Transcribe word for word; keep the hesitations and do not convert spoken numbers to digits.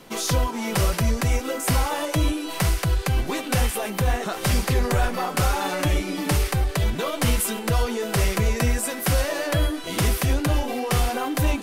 You show me what beauty looks like. With legs like that, huh. You can ride my body. No need to know your name, it isn't fair. If you know what I'm thinking.